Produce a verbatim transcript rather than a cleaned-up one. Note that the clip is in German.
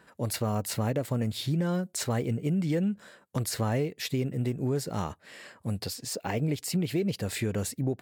Und zwar zwei davon in China, zwei in Indien und zwei stehen in den U S A. Und das ist eigentlich ziemlich wenig dafür, dass Ibuprofen